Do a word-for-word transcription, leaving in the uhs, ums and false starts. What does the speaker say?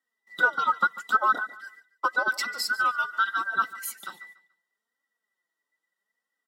aprovechando su necesidad.